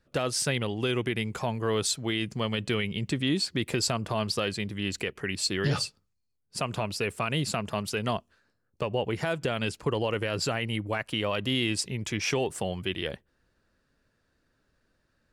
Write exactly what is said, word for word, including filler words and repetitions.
does seem a little bit incongruous with when we're doing interviews, because sometimes those interviews get pretty serious. Yeah. Sometimes they're funny, sometimes they're not. But what we have done is put a lot of our zany, wacky ideas into short form video.